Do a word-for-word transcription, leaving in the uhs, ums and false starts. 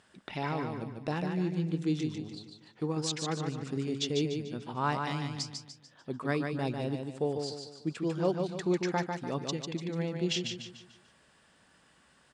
power a battery of individuals who are struggling for the achievement of high aims, a great magnetic force which will help you to attract the object of your ambition.